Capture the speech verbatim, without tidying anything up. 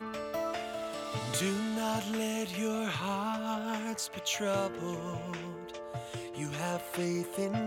Do not let your hearts be troubled. You have faith in